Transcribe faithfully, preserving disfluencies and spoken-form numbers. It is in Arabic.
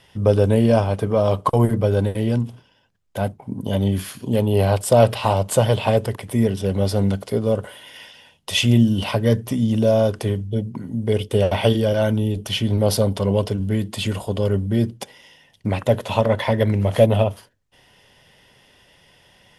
بدنية، هتبقى قوي بدنيا. هت- يعني يعني هتساعد هتسهل حياتك كتير، زي مثلا انك تقدر تشيل حاجات تقيلة ت- ب- بارتياحية، يعني تشيل مثلا طلبات البيت، تشيل خضار البيت، محتاج تحرك حاجة من مكانها.